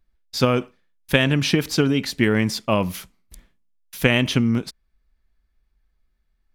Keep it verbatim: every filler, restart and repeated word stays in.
So phantom shifts are the experience of phantom